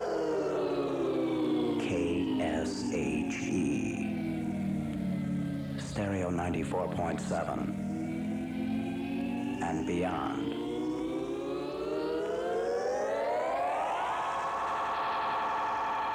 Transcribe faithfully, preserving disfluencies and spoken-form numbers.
K S H E. Stereo ninety-four point seven. And beyond.